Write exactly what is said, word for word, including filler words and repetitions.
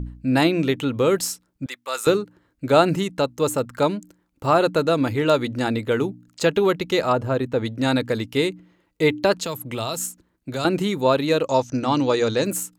nine little birds, the puzzle, Gandhi ತತ್ವಸತ್ಕಂ, ಭಾರತದ ಮಹಿಳಾ ವಿಜ್ಞಾನಿಗಳು, ಚಟುವಟಿಕೆ ಆಧಾರಿತ ವಿಜ್ಞಾನ ಕಲಿಕೆ, A touch of glass, Gandhi warrior of non violence